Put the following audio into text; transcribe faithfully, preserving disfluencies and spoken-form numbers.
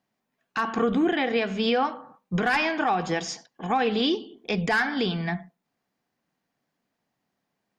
A produrre il riavvio Brian Rogers, Roy Lee e Dan Lin.